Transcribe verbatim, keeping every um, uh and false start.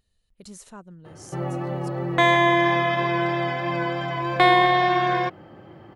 It is fathomless since it is born.